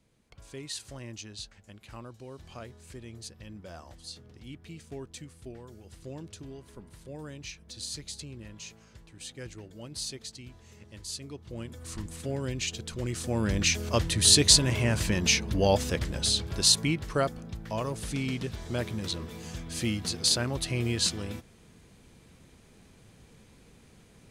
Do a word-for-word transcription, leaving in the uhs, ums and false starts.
face flanges, and counterbore pipe fittings and valves. The E P four twenty-four will form tool from four inch to sixteen inch through schedule one sixty and single point from four inch to twenty-four inch up to six and a half inch wall thickness. The Speed Prep auto feed mechanism feeds simultaneously